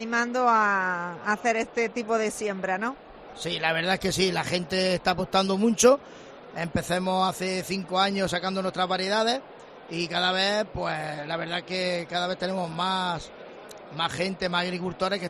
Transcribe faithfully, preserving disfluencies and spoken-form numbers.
animando a, a hacer este tipo de siembra, ¿no? Sí, la verdad es que sí, la gente está apostando mucho. Empecemos hace cinco años sacando nuestras variedades y cada vez, pues la verdad es que cada vez tenemos más, más gente, más agricultores que